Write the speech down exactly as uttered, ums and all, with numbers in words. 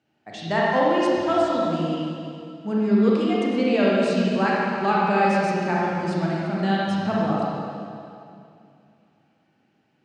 That always puzzled me. When you're looking at the video, you see black, black guys, you see Capitol Police running from them. It's a couple of them.